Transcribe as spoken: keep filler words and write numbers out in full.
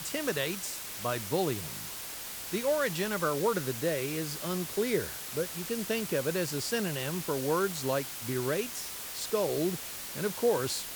intimidates by bullying. The origin of our word of the day is unclear, but you can think of it as a synonym for words like berate, scold, and of course,